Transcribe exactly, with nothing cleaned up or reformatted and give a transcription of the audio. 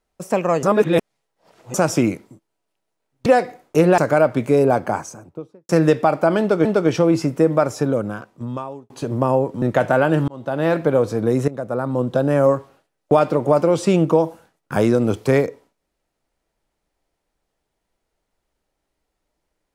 Hasta el rollo. No, es así. Mira, es la sacar a Piqué de la casa. Entonces, el departamento que, que yo visité en Barcelona, Maut, Maut, en catalán es Montaner, pero se le dice en catalán Montaner, cuatrocientos cuarenta y cinco, ahí donde usted